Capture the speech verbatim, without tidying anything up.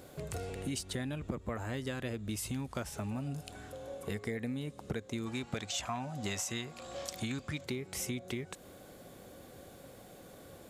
इस चैनल पर पढ़ाए जा रहे विषयों का संबंध एकेडमिक प्रतियोगी परीक्षाओं जैसे यूपी टेट, सी टेट